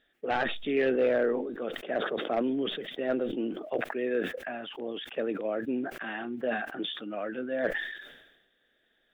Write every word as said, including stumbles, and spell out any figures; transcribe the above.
Last year there, we got the Castlefan was extended and upgraded, as was Killygarden and uh, and Stonarda there.